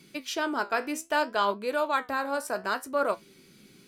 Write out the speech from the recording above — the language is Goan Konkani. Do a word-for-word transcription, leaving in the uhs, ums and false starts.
पेक्षा म्हाका दिसता गांवगिरो वाठार हो सदांच बरो.